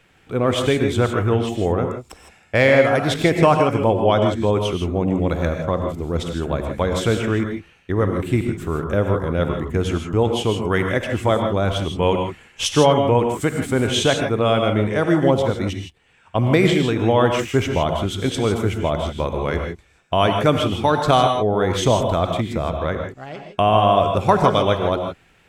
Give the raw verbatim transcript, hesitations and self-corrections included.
in our state in Zephyrhills, Florida. And I just can't talk enough about why these boats are the one you want to have probably for the rest of your life. You buy a Century, you're able to keep it forever and ever because they're built so great. Extra fiberglass in the boat, strong boat, fit and finish, second to none. I mean, everyone's got these amazingly large fish boxes, insulated fish boxes, by the way. Uh, it comes in hardtop or a soft top, T-top, right? Uh, the hardtop I like a lot.